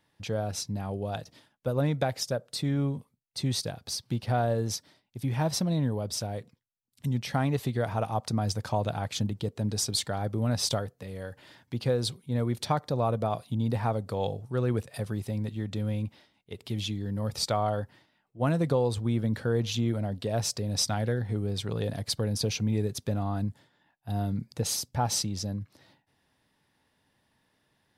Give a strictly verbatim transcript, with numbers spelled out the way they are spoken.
dress, now what? But let me back step two, two steps, because if you have somebody on your website and you're trying to figure out how to optimize the call to action to get them to subscribe, we want to start there because, you know, we've talked a lot about you need to have a goal really with everything that you're doing. It gives you your North Star. One of the goals we've encouraged you and our guest, Dana Snyder, who is really an expert in social media that's been on um, this past season.